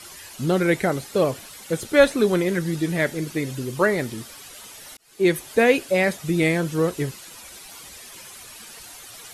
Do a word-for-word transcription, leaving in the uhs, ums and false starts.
None of that kind of stuff, especially when the interview didn't have anything to do with Brandy. If they asked D'Andra if